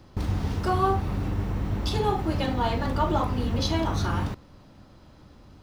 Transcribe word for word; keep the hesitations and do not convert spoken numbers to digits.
ก็ที่เราคุยกันไว้มันก็บล็อกนี้ไม่ใช่หรอคะ